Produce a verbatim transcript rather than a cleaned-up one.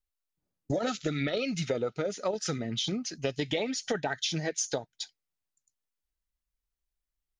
One of the main developers also mentioned that the game's production had stopped.